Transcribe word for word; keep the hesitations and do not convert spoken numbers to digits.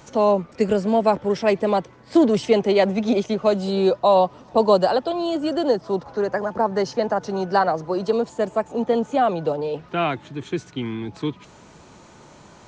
w tych rozmowach poruszali temat cudu świętej Jadwigi, jeśli chodzi o pogodę. Ale to nie jest jedyny cud, który tak naprawdę święta czyni dla nas, bo idziemy w sercach z intencjami do niej. Tak, przede wszystkim cud